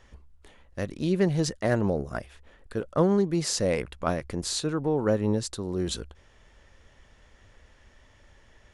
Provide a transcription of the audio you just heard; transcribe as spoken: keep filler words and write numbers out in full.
that even his animal life could only be saved by a considerable readiness to lose it.